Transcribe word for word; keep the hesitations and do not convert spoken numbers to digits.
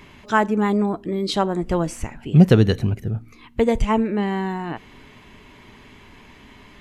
قادمة إنه إن شاء الله نتوسع فيها. متى بدأت المكتبة؟ بدأت عام